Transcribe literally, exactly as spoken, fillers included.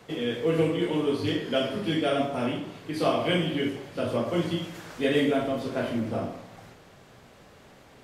Aujourd'hui, on le sait, dans toutes les gares de Paris, qu'ils soient religieux, que ce soit politique, il y a des grands hommes qui se cachent une femme.